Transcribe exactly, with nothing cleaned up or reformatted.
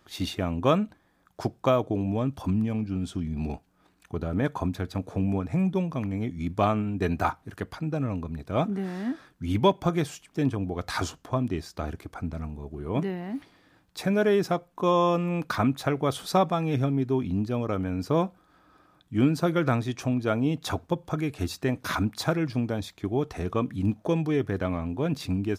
지시한 건 국가공무원 법령준수 의무, 그다음에 검찰청 공무원 행동강령에 위반된다 이렇게 판단을 한 겁니다. 네. 위법하게 수집된 정보가 다수 포함되어 있었다 이렇게 판단한 거고요. 네. 채널A 사건 감찰과 수사방해 혐의도 인정을 하면서 윤석열 당시 총장이 적법하게 개시된 감찰을 중단시키고 대검 인권부에 배당한 건 징계